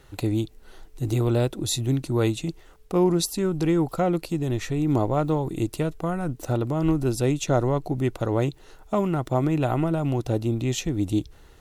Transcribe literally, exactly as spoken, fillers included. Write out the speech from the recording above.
کوي. د دې ولایت اوسیدونکي وایي چې په وروستیو دریو کالو کې د نشهیي موادو او احتیاط په اړه د طالبانو د ځایي چارواکو بې پروایي او ناپامۍ له امله معتادین ډېر شوي دي.